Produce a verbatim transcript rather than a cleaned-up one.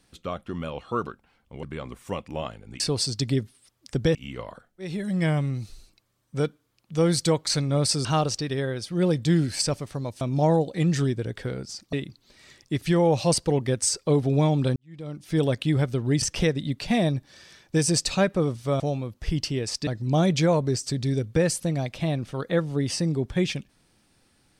Doctor Mel Herbert would be on the front line in the sources to give the best E R. We're hearing um, that those docs and nurses, hardest hit areas, really do suffer from a, a moral injury that occurs. If your hospital gets overwhelmed and you don't feel like you have the risk care that you can, there's this type of uh, form of P T S D. Like, my job is to do the best thing I can for every single patient.